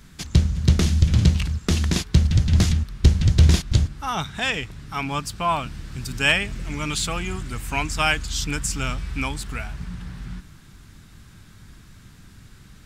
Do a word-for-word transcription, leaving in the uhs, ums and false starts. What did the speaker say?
Ah, hey, I'm Mods Paul, and today I'm gonna show you the frontside Schnitzler nose grab.